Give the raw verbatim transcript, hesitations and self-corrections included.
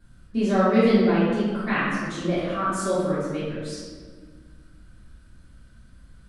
These are riven by deep cracks which emit hot sulfurous vapors.